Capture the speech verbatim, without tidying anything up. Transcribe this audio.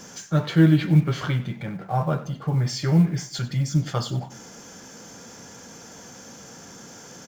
Natürlich unbefriedigend, aber die Kommission ist zu diesem Versuch